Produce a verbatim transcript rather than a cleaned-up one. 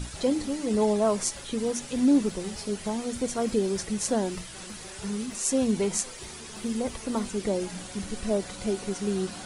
Gentle in all else, she was immovable so far as this idea was concerned, and, seeing this, he let the matter go and prepared to take his leave.